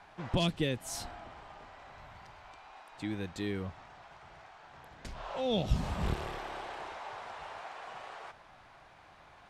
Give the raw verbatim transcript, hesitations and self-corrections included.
Buckets. Do the do. Oh.